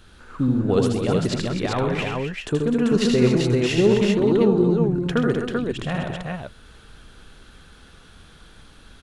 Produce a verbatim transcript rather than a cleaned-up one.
who was the youngest of the hours, took him to the stable and showed him a little, little turret, turret, tab, tab.